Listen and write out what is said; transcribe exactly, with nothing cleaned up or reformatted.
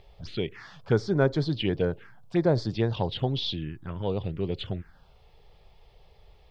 岁，可是呢，就是觉得这段时间好充实，然后有很多的冲。